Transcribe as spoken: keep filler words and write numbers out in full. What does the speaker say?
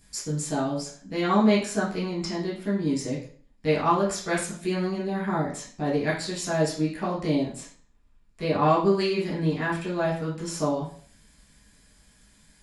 themselves. They all make something intended for music. They all express a feeling in their hearts by the exercise we call dance. They all believe in the afterlife of the soul.